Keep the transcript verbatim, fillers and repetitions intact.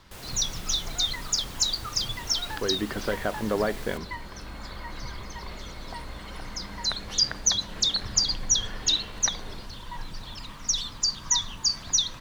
Play because I happen to like them.